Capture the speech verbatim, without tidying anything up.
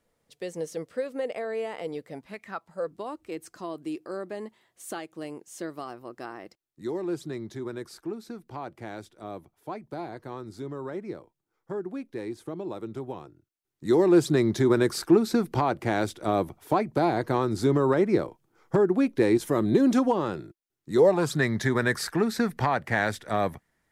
business improvement area, and you can pick up her book. It's called The Urban Cycling Survival Guide. You're listening to an exclusive podcast of Fight Back on Zoomer Radio, heard weekdays from eleven to one. You're listening to an exclusive podcast of Fight Back on Zoomer Radio, heard weekdays from noon to one. You're listening to an exclusive podcast of